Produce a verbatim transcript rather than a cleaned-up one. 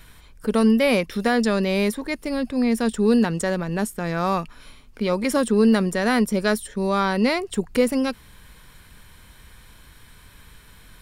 그런데 두 달 전에 소개팅을 통해서 좋은 남자를 만났어요. 그 여기서 좋은 남자란 제가 좋아하는 좋게 생각